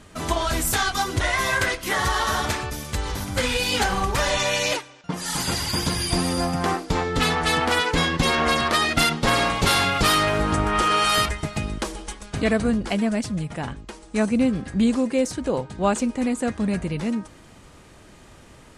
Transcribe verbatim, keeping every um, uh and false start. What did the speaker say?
Voice of America, V O A. 여러분 안녕하십니까? 여기는 미국의 수도 워싱턴에서 보내드리는